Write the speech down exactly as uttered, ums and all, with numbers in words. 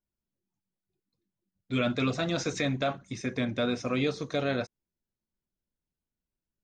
Durante los años sesenta y setenta desarrolló su carrera